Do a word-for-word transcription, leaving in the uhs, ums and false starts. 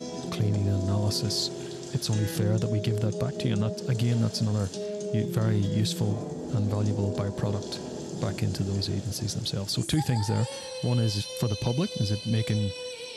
cleaning and analysis, it's only fair that we give that back to you. And that, again, that's another very useful and valuable byproduct back into those agencies themselves. So two things there. One is for the public, is it making